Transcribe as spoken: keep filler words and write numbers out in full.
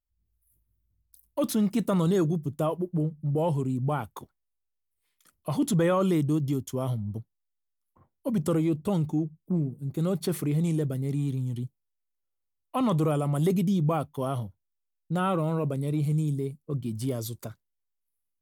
Otu nkịta nọ na-egwupụta ọkpụkpụ mgbe ọ hụrụ igbe akụ. Ọ hụtụbeghị ọlaedo dị otu ahụ mbụ. Obi tọrọ ya ụtọ nke ukwuu nke na o chefuru ihe niile banyere iri nri. Ọ nọdụrụ ala ma legide igbe akụ ahụ, na-arọ nrọ banyere ihe niile ọ ga-eji ya zụta.